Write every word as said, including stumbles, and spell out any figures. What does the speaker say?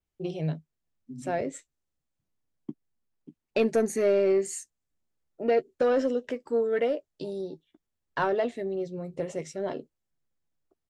indígena, ¿sabes? Entonces, de todo eso es lo que cubre y habla el feminismo interseccional.